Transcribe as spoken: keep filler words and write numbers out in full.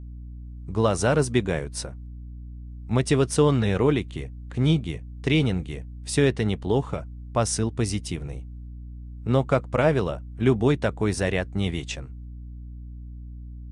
Глаза разбегаются. Мотивационные ролики, книги, тренинги – все это неплохо, посыл позитивный. Но, как правило, любой такой заряд не вечен.